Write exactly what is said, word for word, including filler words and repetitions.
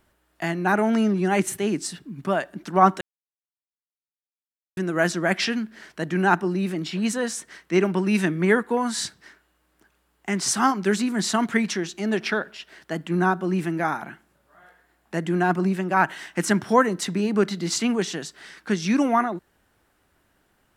And not only in the United States, but throughout the in the resurrection, that do not believe in Jesus. They don't believe in miracles. And some, there's even some preachers in the church that do not believe in God. That do not believe in God. It's important to be able to distinguish this, because you don't want to